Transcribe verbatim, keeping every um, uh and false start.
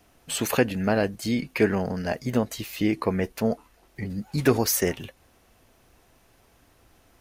souffrait d'une maladie que l'on a identifiée comme étant une hydrocèle.